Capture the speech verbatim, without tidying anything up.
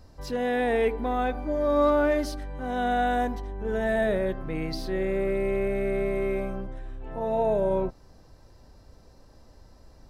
Take my voice and let me sing. Oh,